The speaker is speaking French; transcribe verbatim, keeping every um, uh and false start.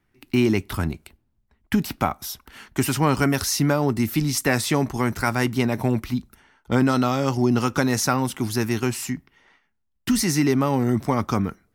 et électronique. Tout y passe, que ce soit un remerciement ou des félicitations pour un travail bien accompli, un honneur ou une reconnaissance que vous avez reçue. Tous ces éléments ont un point en commun.